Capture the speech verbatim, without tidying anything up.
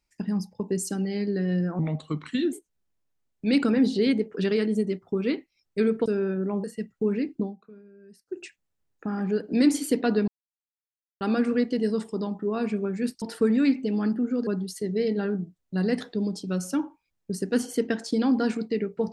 expérience professionnelle euh, en entreprise. Mais quand même, j'ai, des, j'ai réalisé des projets et le poste euh, l'un de ces projets. Donc, euh, est-ce que tu... enfin, je, même si ce n'est pas de la majorité des offres d'emploi, je vois juste portfolio, il témoigne toujours du C V et la, la lettre de motivation. Je ne sais pas si c'est pertinent d'ajouter le portfolio